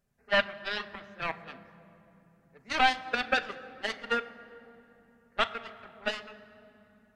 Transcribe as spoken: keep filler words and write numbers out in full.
Again, hold yourself in. If you find somebody negative, company complaining,